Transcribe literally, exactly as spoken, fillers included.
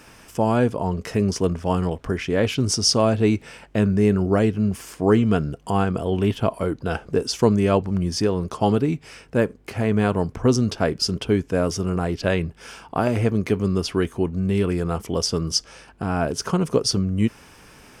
five on Kingsland Vinyl Appreciation Society, and then Raiden Freeman, I'm a Letter Opener. That's from the album New Zealand Comedy that came out on Prison Tapes in two thousand eighteen. I haven't given this record nearly enough listens. Uh, it's kind of got some new